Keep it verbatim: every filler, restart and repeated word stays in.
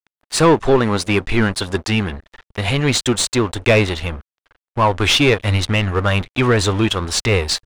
So appalling was the appearance of the demon that Henry stood still to gaze at him, while Bashir and his men remained irresolute on the stairs.